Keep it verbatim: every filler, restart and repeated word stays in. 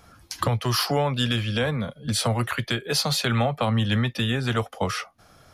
Quant aux Chouans d'Ille-et-Vilaine, ils sont recrutés essentiellement parmi les métayers et leurs proches.